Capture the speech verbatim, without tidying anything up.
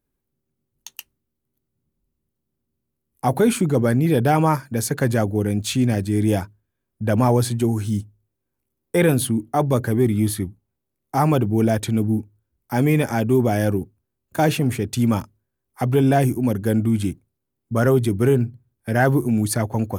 Akwai shugabanni da dama da suka jagoranci Najeriya da ma wasu jihohi, irinsu Abba Kabir Yusuf, Ahmad Bola Tinubu, Aminu Ado Bayero, Kashim Shettima, Abdullahi Umar Ganduje, Barau Jibrin, Rabi'u Musa Kwankwaso.